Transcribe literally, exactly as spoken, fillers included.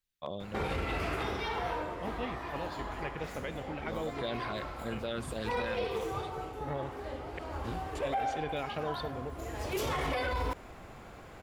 اه نو واي. اه طيب خلاص، يبقى احنا كده استبعدنا كل حاجه و... كان حاجة انت سألتها. اه اسال اسئله كده عشان اوصل لنقطه.